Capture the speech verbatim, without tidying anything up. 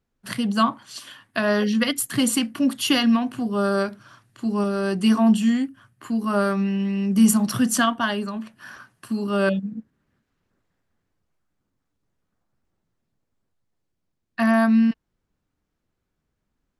Très bien. Euh, je vais être stressée ponctuellement pour, euh, pour euh, des rendus, pour euh, des entretiens, par exemple. Pour, euh, euh,